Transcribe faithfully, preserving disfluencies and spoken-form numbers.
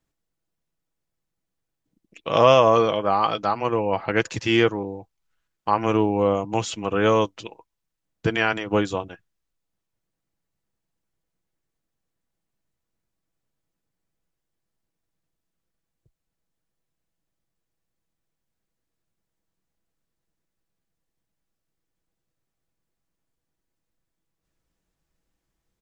اه، ده ده عملوا حاجات كتير، وعملوا آه، موسم الرياض. الدنيا يعني بايظة هناك.